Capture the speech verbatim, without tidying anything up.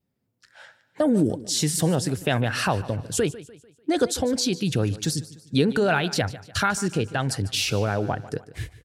那我其实从小是个非常非常好动的，所以那个充气地球仪就是严格来讲，它是可以当成球来玩的。